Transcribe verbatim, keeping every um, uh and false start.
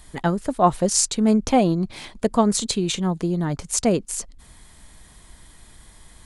an oath of office to maintain the Constitution of the United States.